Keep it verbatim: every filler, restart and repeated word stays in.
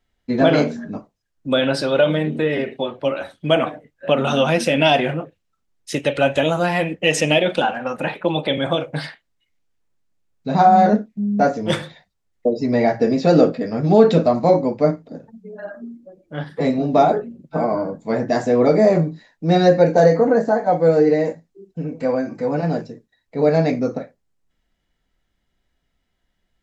Bueno, Dinamita, no. bueno, seguramente por, por, bueno, por los dos escenarios, ¿no? Si te plantean los dos en- escenarios, claro, el otro es como que mejor. Claro, está, si me, pues si me gasté mi sueldo, que no es mucho tampoco, pues, pero en un bar, oh, pues te aseguro que me despertaré con resaca, pero diré, "Mm, qué buen, qué buena noche, qué buena anécdota".